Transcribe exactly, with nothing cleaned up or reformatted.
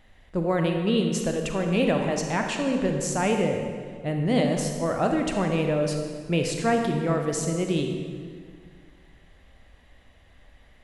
The warning means that a tornado has actually been sighted, and this or other tornadoes may strike in your vicinity.